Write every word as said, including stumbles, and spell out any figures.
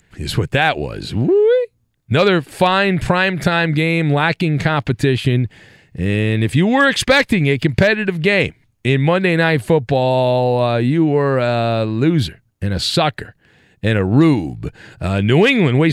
is what that was. Woo-wee. Another fine primetime game lacking competition. And if you were expecting a competitive game in Monday Night Football, uh, you were a loser and a sucker and a rube. Uh, New England wasted